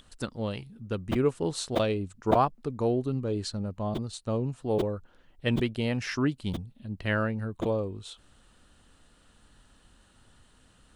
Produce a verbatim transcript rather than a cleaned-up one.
Instantly, the beautiful slave dropped the golden basin upon the stone floor and began shrieking and tearing her clothes.